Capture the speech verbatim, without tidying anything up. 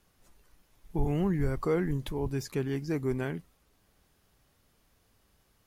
Au on lui accole une tour d'escalier hexagonale